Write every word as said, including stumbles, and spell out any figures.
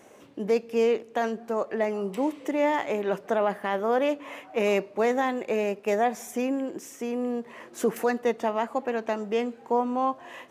de que tanto la industria, eh, los trabajadores eh, puedan eh, quedar sin, sin su fuente de trabajo, pero también cómo